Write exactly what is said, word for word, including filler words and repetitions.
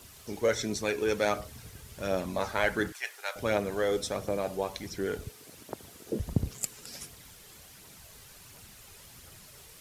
some questions lately about uh, my hybrid kit that I play on the road, so I thought I'd walk you through it.